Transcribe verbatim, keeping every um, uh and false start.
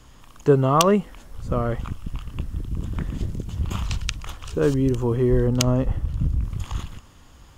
Denali. Sorry. So beautiful here at night.